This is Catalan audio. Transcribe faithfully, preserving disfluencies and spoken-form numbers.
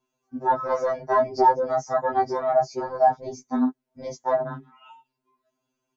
representant ja d'una segona generació modernista, més tardana.